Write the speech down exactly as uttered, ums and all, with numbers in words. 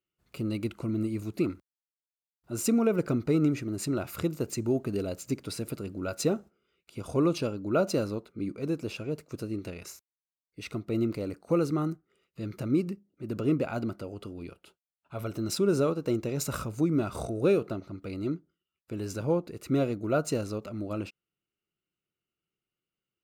כנגד כל מיני עיוותים. אז שימו לב לקמפיינים שמנסים להפחיד את הציבור כדי להצדיק תוספת רגולציה, כי יכול להיות שהרגולציה הזאת מיועדת לשרת קבוצת אינטרס. יש קמפיינים כאלה כל הזמן, והם תמיד מדברים בעד מטרות ראויות. אבל תנסו לזהות את האינטרס החבוי מאחורי אותם קמפיינים, ולזהות את מי הרגולציה הזאת אמורה לשרת.